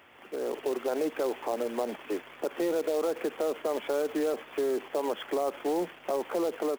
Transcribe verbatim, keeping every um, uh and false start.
اورګانیک او قانونمند شي. په تیره دوره کې تاسو هم شاید یاست چې څه مشکلات وو او کله کله